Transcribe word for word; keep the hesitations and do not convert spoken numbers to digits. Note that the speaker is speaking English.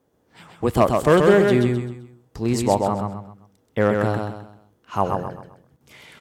Without further ado, please welcome Erica Howard.